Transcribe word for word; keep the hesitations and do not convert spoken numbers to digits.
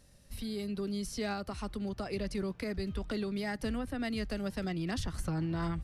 في إندونيسيا تحطم طائرة ركاب تقل مئة وثمانية وثمانين شخصا.